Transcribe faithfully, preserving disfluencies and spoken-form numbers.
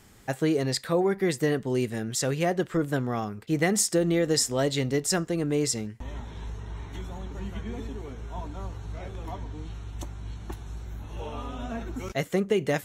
athlete and his coworkers didn't believe him, so he had to prove them wrong. He then stood near this ledge and did something amazing. I think they definitely